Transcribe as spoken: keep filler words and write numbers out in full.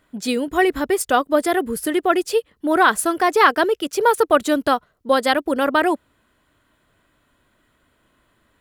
ଯେଉଁଭଳି ଭାବେ ଷ୍ଟକ୍ ବଜାର ଭୁଶୁଡ଼ି ପଡ଼ିଛି, ମୋର ଆଶଙ୍କା ଯେ ଆଗାମୀ କିଛି ମାସ ପର୍ଯ୍ୟନ୍ତ ବଜାର ପୁନର୍ବାର